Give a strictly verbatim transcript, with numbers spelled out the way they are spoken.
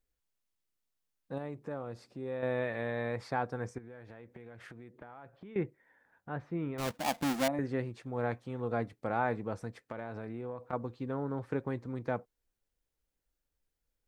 É, então, acho que é, é chato, né? Você viajar e pegar chuva e tal. Aqui, assim, ó, apesar de a gente morar aqui em lugar de praia, de bastante praias ali, eu acabo que não, não frequento muita